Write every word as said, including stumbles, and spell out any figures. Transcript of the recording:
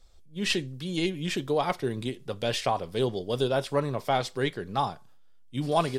you should be you should go after and get the best shot available, whether that's running a fast break or not. You want to